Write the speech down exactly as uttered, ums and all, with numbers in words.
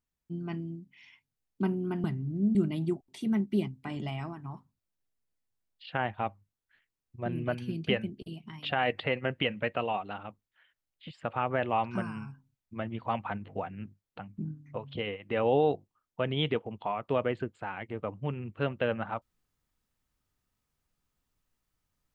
มันมันมันเหมือนอยู่ในยุคที่มันเปลี่ยนไปแล้วอะเนาะใช่ครับมันอยู่ในมันเปลี่ยนเทรนด์ที่เป็น เอ ไอ ใช่เทรนด์มันเปลี่ยนไปตลอดแล้วครับสภาพแวดล้อมมัค่ะนมันมีความผันผวนต่างอืโอเคมเดี๋ยววันนี้เดี๋ยวผมขอตัวไปศึกษาเกี่ยวกับหุ้นเพิ่มเติมนะครับ